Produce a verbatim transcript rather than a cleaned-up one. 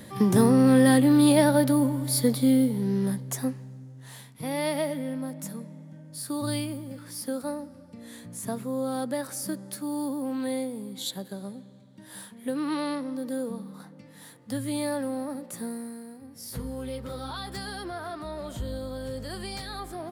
Dans la lumière douce du matin, elle m'attend, sourire serein. Sa voix berce tous mes chagrins. Le monde dehors devient lointain. Sous les bras de maman, je redeviens enfant.